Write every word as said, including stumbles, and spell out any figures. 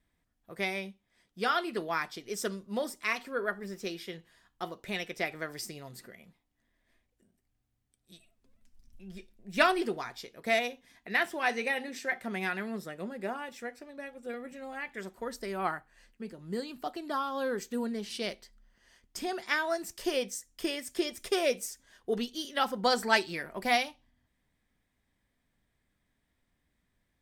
Okay? Y'all need to watch it. It's the most accurate representation of a panic attack I've ever seen on screen. Y- y- y'all need to watch it, okay? And that's why they got a new Shrek coming out, and everyone's like, oh my god, Shrek's coming back with the original actors. Of course they are. You make a million fucking dollars doing this shit. Tim Allen's kids, kids, kids, kids will be eating off of Buzz Lightyear, okay?